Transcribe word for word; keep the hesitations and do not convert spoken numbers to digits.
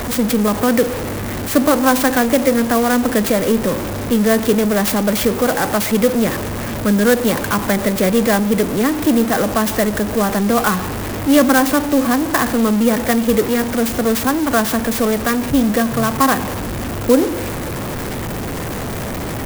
sejumlah produk. Sempat merasa kaget dengan tawaran pekerjaan itu, hingga kini merasa bersyukur atas hidupnya. Menurutnya, apa yang terjadi dalam hidupnya kini tak lepas dari kekuatan doa. Ia merasa Tuhan tak akan membiarkan hidupnya terus-terusan merasa kesulitan hingga kelaparan. Pun,